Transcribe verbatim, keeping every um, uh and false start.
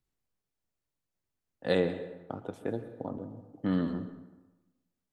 É, quarta-feira é foda, né? Hum.